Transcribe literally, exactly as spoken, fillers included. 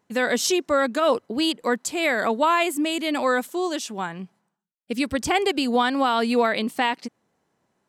either a sheep or a goat, wheat or tare, a wise maiden or a foolish one. If you pretend to be one while you are in fact